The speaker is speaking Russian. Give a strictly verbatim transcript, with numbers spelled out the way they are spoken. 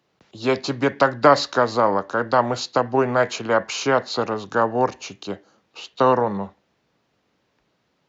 Я тебе тогда сказала, когда мы с тобой начали общаться, разговорчики, в сторону.